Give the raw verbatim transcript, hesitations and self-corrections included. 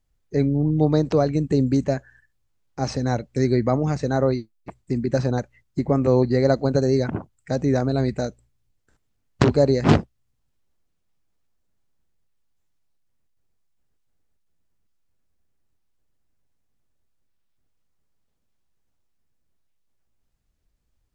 en un momento alguien te invita a cenar, te digo, y vamos a cenar hoy, te invita a cenar, y cuando llegue la cuenta te diga, Katy, dame la mitad, ¿tú qué harías?